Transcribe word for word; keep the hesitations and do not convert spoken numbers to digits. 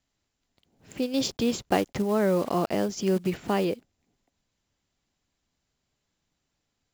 Finish this by tomorrow or else you'll be fired